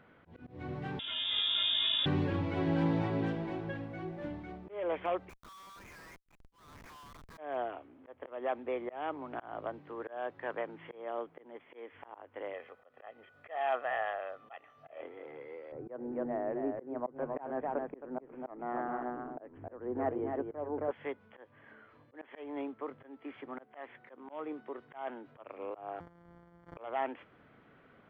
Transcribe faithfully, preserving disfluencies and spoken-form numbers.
La Sol de treballar amb ella en una aventura que vam fer al T N C fa tres o quatre anys, que, eh, bueno, eh, jo, jo li tenia moltes ganes perquè és una persona extraordinària. Jo trobo que ha fet una feina importantíssima, una tasca molt important per la, per la dansa,